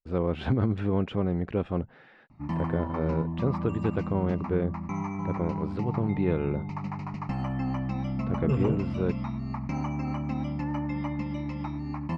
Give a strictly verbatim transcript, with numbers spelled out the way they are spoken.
Zauważ, że mam wyłączony mikrofon. Taka, e, często widzę taką jakby, taką złotą biel. Taka biel z